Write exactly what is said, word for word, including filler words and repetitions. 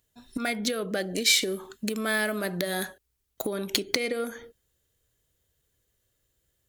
ma jo Bagishu gimaro mada kun gitedo